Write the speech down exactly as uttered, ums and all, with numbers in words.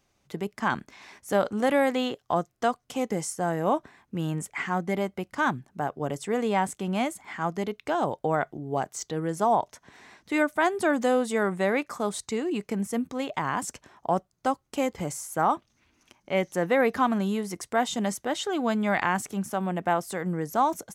to become. So literally 어떻게 됐어요 means how did it become? But what it's really asking is how did it go? Or what's the result? To your friends or those you're very close to, you can simply ask 어떻게 됐어? It's a very commonly used expression, especially when you're asking someone about certain results,